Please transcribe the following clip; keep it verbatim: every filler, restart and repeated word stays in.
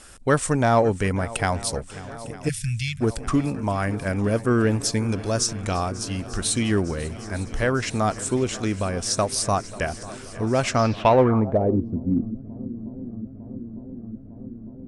Wherefore now obey my counsel. If indeed with prudent mind and reverencing the blessed gods ye pursue your way, and perish not foolishly by a self-sought death, or rush on following the guidance of youth,